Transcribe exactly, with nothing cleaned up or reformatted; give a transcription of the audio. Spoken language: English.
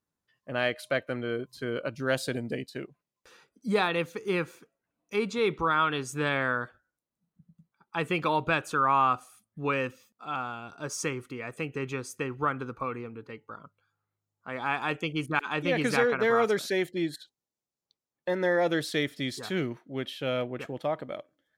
and I expect them to to address it in day two. Yeah, and if if A J Brown is there, I think all bets are off with uh, a safety. I think they just they run to the podium to take Brown. I I, I think he's not. I think yeah, he's that there, kind of there are other safeties, and there are other safeties yeah. too, which uh, which yeah. we'll talk about.